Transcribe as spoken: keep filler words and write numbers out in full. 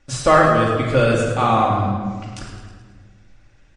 to start with because um,